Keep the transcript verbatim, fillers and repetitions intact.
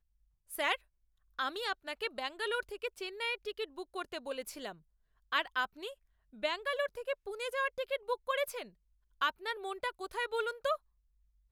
Sir! আমি আপনাকে ব্যাঙ্গালোর থেকে চেন্নাইয়ের টিকিট বুক করতে বলেছিলাম আর আপনি ব্যাঙ্গালোর থেকে পুনে যাওয়ার টিকিট বুক করেছেন। আপনার মনটা কোথায় বলুন তো?